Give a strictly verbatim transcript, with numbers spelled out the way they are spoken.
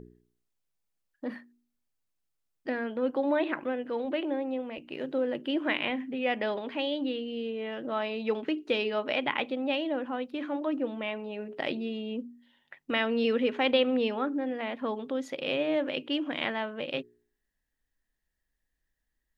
À, tôi cũng mới học nên cũng không biết nữa, nhưng mà kiểu tôi là ký họa, đi ra đường thấy cái gì rồi dùng viết chì rồi vẽ đại trên giấy rồi thôi, chứ không có dùng màu nhiều, tại vì màu nhiều thì phải đem nhiều á, nên là thường tôi sẽ vẽ ký họa là vẽ.